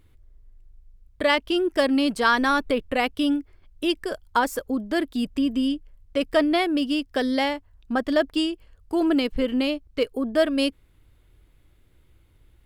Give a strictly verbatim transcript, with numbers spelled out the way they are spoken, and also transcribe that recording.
trekking करने जाना ते ट्रैकिंग इक अस उद्धर कीती दी ते कन्नै मिगी कल्लै मतलब कि घुम्मने फिरने ते उद्धर में